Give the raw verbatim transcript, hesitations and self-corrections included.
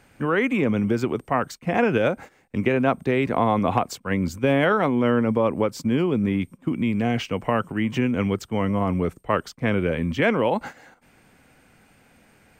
Uranium and visit with Parks Canada and get an update on the hot springs there and learn about what's new in the Kootenay National Park region and what's going on with Parks Canada in general.